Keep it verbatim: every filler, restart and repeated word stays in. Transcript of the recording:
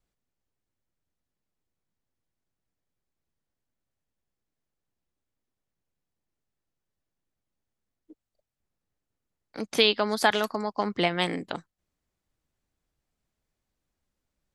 Sí, como usarlo como complemento.